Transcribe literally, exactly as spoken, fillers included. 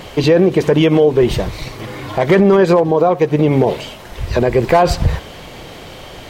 gent que estaria molt deixat. Aquest no és el model que tenim molts. En aquest cas